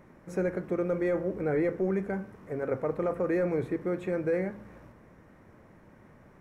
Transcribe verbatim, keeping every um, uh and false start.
Se le capturó en una vía, en una vía pública en el reparto de la Florida, municipio de Chinandega,